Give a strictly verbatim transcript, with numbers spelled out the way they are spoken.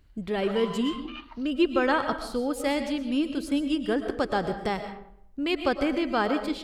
Driver जी, मिगी बड़ा अफसोस ऐ जे में तुसें गी गलत पता दित्ता ऐ। में पते दे बारे च